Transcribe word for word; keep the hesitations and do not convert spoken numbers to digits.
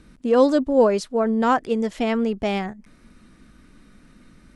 The older boys were not in the family band.